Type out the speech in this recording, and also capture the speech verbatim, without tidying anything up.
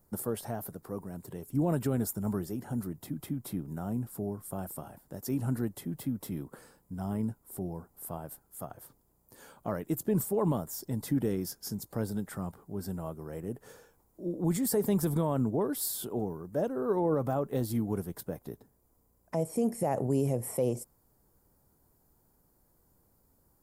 the first half of the program today. If you want to join us, the number is eight hundred, two two two, nine four five five. That's eight hundred, two two two, nine four five five. All right, it's been four months and two days since President Trump was inaugurated. Would you say things have gone worse or better or about as you would have expected? I think that we have faced